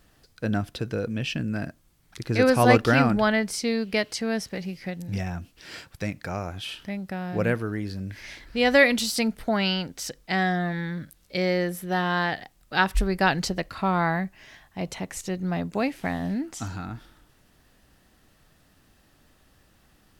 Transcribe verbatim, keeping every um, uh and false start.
enough to the mission that because it it's hollowed ground. It was like he wanted to get to us, but he couldn't. Yeah. Thank gosh. Thank God. Whatever reason. The other interesting point um, is that after we got into the car, I texted my boyfriend. Uh-huh.